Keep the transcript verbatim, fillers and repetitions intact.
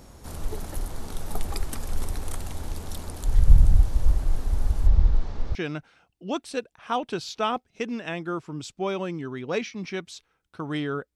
Looks at how to stop hidden anger from spoiling your relationships, career,